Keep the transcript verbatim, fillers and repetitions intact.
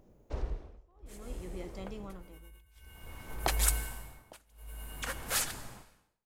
You know, you'll be attending one of their